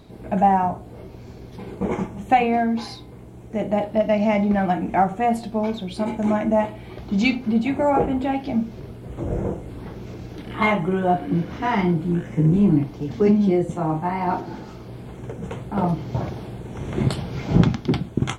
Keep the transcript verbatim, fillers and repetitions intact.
about fairs that, that, that they had, you know, like our festivals or something like that. Did you did you grow up in Jakin? I grew up in Pineview Community, which mm-hmm. is about um,